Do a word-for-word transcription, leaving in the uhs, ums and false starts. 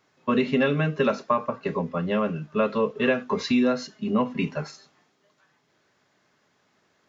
Originalmente las papas que acompañaban el plato eran cocidas y no fritas.